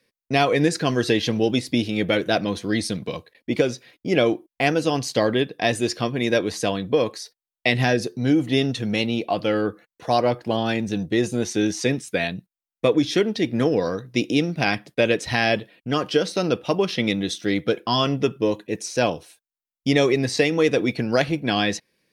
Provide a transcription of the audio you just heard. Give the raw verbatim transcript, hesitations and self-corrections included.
Now, in this conversation, we'll be speaking about that most recent book because, you know, Amazon started as this company that was selling books and has moved into many other product lines and businesses since then. But we shouldn't ignore the impact that it's had not just on the publishing industry, but on the book itself. You know, in the same way that we can recognize